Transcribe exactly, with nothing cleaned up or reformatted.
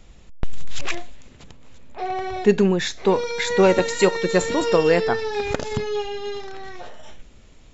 Ты думаешь, что, что это все, кто тебя создал, это?